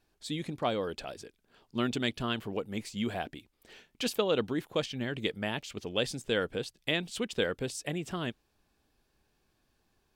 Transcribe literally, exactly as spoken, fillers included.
so you can prioritize it. Learn to make time for what makes you happy. Just fill out a brief questionnaire to get matched with a licensed therapist and switch therapists anytime.